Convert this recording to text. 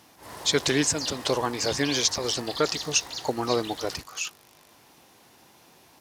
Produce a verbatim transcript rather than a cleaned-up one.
Se utilizan tanto organizaciones de estados democráticos como no democráticos.